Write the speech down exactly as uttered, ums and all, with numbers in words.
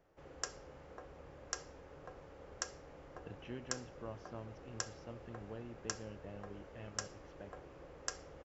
The children blossomed into something way bigger than we ever expected.